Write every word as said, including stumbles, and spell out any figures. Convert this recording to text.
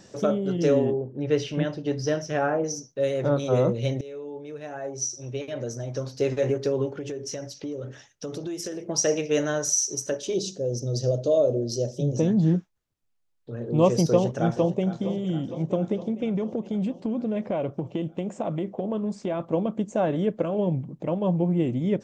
O fato do E. teu investimento de duzentos reais é, Aham. rendeu mil reais em vendas, né? Então, tu teve ali o teu lucro de oitocentos pila. Então, tudo isso ele consegue ver nas estatísticas, nos relatórios e afins, né? Entendi. O, o Nossa, gestor de então, tráfego. então tem que, então tem que entender um pouquinho de tudo, né, cara? Porque ele tem que saber como anunciar para uma pizzaria, para uma, para uma hamburgueria,